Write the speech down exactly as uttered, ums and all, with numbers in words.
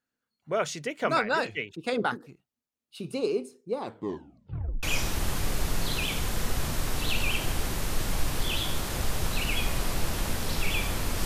Well, she did come no, back, no. didn't she? She came back. She did, yeah.